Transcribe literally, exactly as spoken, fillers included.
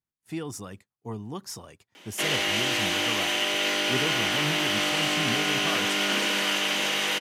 feels like, or looks like the set of wheels in your garage. With over one hundred twenty-two million parts,